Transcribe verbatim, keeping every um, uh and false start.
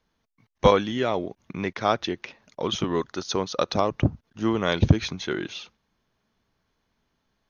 Boileau Narcejac also wrote the Tones Artaud juvenile fiction series.